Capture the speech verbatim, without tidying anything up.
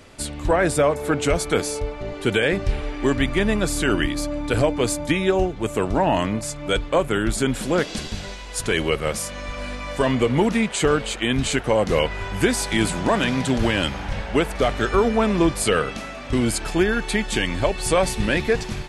cries out for justice. Today, we're beginning a series to help us deal with the wrongs that others inflict. Stay with us. From the Moody Church in Chicago, this is Running to Win with Doctor Erwin Lutzer, whose clear teaching helps us make it